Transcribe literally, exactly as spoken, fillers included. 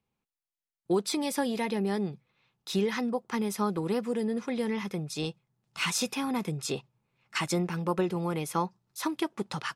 오 층에서 일하려면 길 한복판에서 노래 부르는 훈련을 하든지 다시 태어나든지 갖은 방법을 동원해서 성격부터 바꿔